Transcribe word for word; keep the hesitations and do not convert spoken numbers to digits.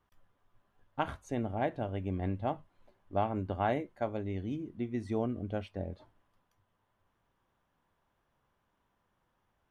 Achtzehn Reiter-Regimenter waren drei Kavalleriedivisionen unterstellt.